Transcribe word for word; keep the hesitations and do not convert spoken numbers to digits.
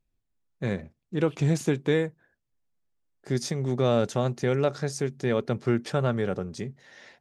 네. 이렇게 했을 때 그 친구가 저한테 연락했을 때 어떤 불편함이라든지